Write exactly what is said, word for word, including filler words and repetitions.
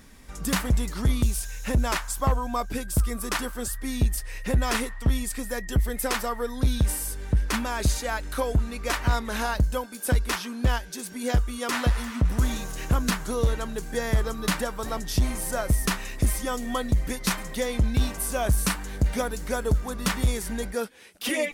Different degrees, and I spiral my pigskins at different speeds, and I hit threes cause at different times I release my shot. Cold nigga, I'm hot. Don't be tight cause you not, just be happy I'm letting you breathe. I'm the good, I'm the bad, I'm the devil, I'm Jesus. It's Young Money, bitch, the game needs us. Gutter gutter what it is, nigga. Can't